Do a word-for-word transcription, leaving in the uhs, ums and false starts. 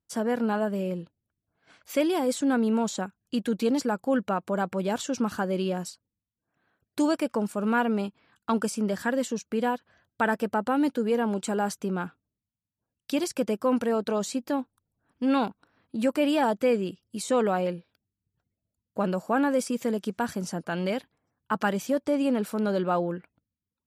saber nada de él. Celia es una mimosa y tú tienes la culpa por apoyar sus majaderías. Tuve que conformarme, aunque sin dejar de suspirar, para que papá me tuviera mucha lástima. ¿Quieres que te compre otro osito? No, yo quería a Teddy y solo a él. Cuando Juana deshizo el equipaje en Santander, apareció Teddy en el fondo del baúl.